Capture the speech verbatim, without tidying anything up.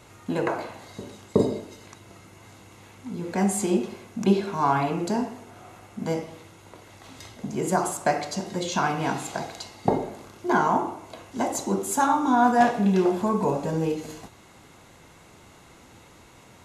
Look, you can see behind the this aspect, the shiny aspect. Now let's put some other glue for golden leaf.